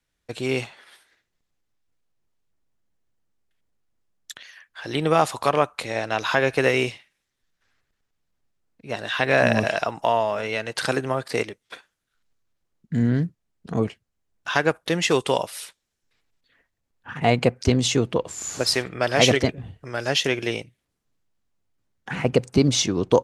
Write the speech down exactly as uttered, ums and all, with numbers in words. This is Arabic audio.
لك ايه؟ خليني بقى افكرك انا على حاجه كده ايه. يعني حاجه. قول. أم اه يعني تخلي دماغك تقلب. امم قول. حاجه بتمشي وتقف. حاجة بتمشي بس وتقف. ملهاش حاجة رجل. بتم... ملهاش رجلين. حاجة بتمشي